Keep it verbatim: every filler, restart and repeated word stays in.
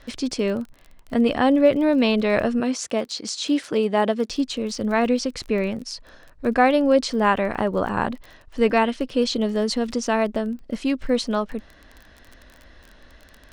fifty-two, and the unwritten remainder of my sketch is chiefly that of a teacher's and writer's experience, regarding which latter I will add, for the gratification of those who have desired them, a few personal